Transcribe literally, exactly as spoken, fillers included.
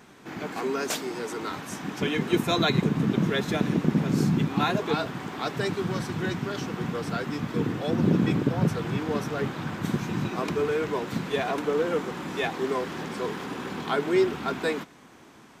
Okay. Unless he has announced. So you, you felt like you could put the pressure on him because it might have been... I, I think it was a great pressure because I did all of the big points and he was like unbelievable. Yeah. Unbelievable. Yeah. You know, so I win, I think